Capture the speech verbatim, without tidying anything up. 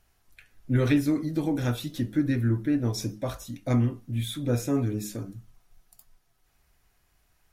Le réseau hydrographique est peu développé dans cette partie amont du sous-bassin de l'Essonne.